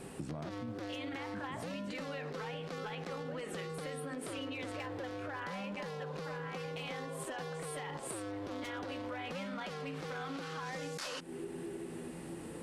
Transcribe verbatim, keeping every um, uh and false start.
In math class we do it right like a wizard. Sizzling seniors got the pride, got the pride and success. Now we bragging like we from Hardy's.